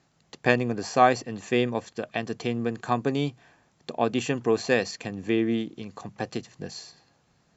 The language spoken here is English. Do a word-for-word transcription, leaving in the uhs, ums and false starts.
depending on the size and fame of the entertainment company the audition process can vary in competitiveness